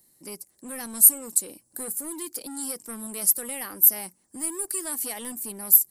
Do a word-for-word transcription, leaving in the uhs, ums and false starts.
Nga Masuruçi, kërfundit njihet për mungesë tolerance dhe nuk i dha fjalën Finos